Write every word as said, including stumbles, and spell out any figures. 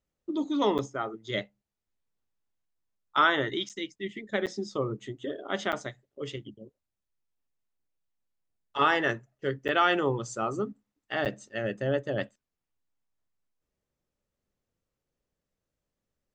dokuz olması lazım C. Aynen. X eksi üçün karesini sordum çünkü. Açarsak o şekilde. Aynen. Kökleri aynı olması lazım. Evet. Evet. Evet. Evet.